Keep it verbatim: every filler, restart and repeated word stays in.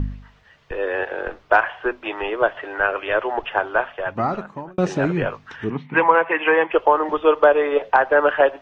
بحث بیمه وسیله نقلیه رو مکلف کرده. بله کاملا صحیحه. ضمانت اجرایی هم که قانونگذار برای عدم خرید